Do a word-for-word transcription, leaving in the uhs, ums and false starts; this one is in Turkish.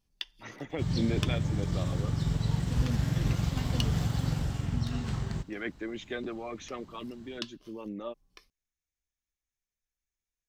Sünnetler sünnet abi. Yemek demişken de bu akşam karnım bir acıktı lan. Ne